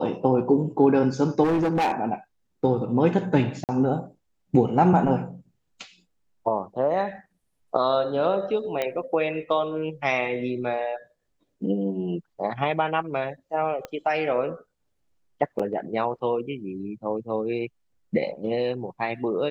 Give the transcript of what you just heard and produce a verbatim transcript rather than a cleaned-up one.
Bởi tôi cũng cô đơn sớm tối giống bạn bạn ạ. Tôi còn mới thất tình xong nữa. Buồn lắm bạn ơi. Ồ thế á. Ờ, nhớ trước mày có quen con Hà gì mà ừm, cả hai ba năm mà sao lại chia tay rồi? Chắc là giận nhau thôi chứ gì. Thôi thôi, để một hai bữa